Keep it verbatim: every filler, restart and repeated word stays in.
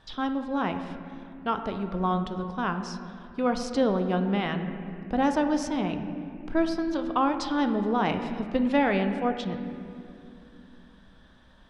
Time of life. Not that you belong to the class. You are still a young man. But as I was saying, persons of our time of life have been very unfortunate.